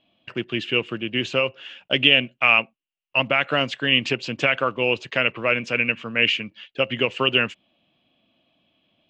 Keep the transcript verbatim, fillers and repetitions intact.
please feel free to do so. Again, um, on background screening tips and tech, our goal is to kind of provide insight and information to help you go further and